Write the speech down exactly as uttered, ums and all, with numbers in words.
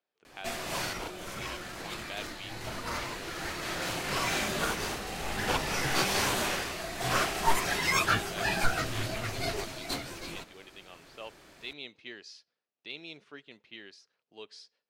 the past one bad week. Can't do anything on himself. Dameon Pierce. Dameon freaking Pierce looks